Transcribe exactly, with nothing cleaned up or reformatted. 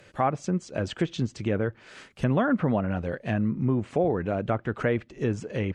Protestants as Christians together can learn from one another and move forward. Uh, Doctor Kreeft is a